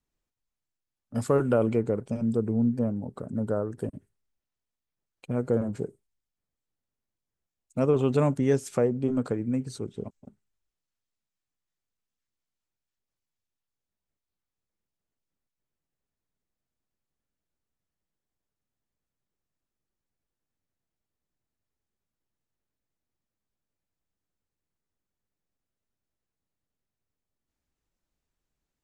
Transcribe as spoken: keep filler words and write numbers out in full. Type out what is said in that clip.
Effort डाल के करते हैं हम, तो ढूंढते हैं मौका, निकालते हैं। क्या करें फिर। मैं तो सोच रहा हूँ पी एस फाइव भी मैं खरीदने की सोच रहा हूँ।